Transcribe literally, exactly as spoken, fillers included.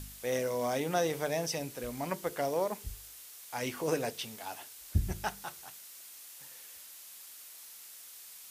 Pero hay una diferencia entre humano pecador a hijo de la chingada.